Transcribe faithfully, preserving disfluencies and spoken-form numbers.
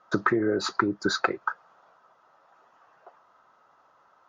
superior speed to escape.